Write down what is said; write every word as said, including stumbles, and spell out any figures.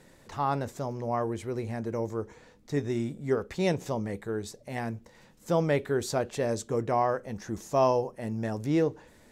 baton of film noir was really handed over to the European filmmakers, and filmmakers such as Godard and Truffaut and Melville